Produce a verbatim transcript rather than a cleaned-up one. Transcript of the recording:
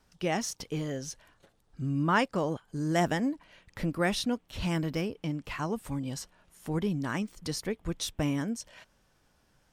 guest is Michael Levin, congressional candidate in California's forty-ninth district, which spans